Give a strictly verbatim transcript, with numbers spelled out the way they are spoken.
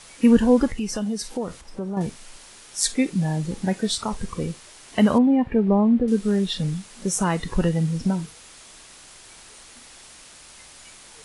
He would hold a piece on his fork to the light, scrutinize it microscopically, and only after long deliberation decide to put it in his mouth.